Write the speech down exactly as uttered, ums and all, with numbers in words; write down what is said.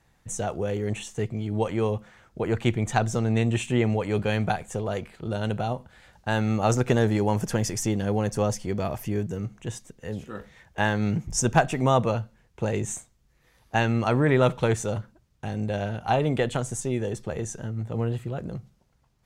It's that where your interest is taking you, what you're what you're keeping tabs on in the industry, and what you're going back to like learn about. Um, I was looking over your one for twenty sixteen. I wanted to ask you about a few of them. Just in, sure. Um, so the Patrick Marber plays. Um, I really love Closer, and uh, I didn't get a chance to see those plays. Um, I wondered if you liked them.